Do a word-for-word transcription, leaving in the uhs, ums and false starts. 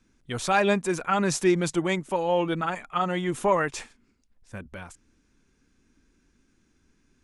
"Your silence is honesty, Mister Wingfold, and I honor you for it," said Beth.